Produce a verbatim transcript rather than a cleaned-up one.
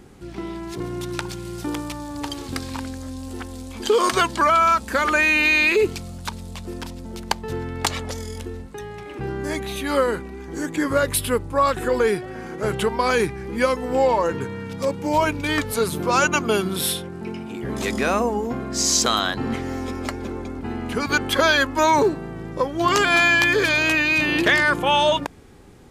To the broccoli! Make sure you give extra broccoli uh, to my young ward. The boy needs his vitamins. Here you go, son. To the table! Away! Careful!